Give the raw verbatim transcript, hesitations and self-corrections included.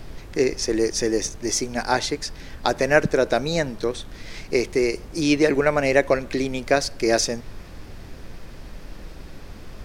eh, se, le, se les designa AYEX, a tener tratamientos este, y de alguna manera con clínicas que hacen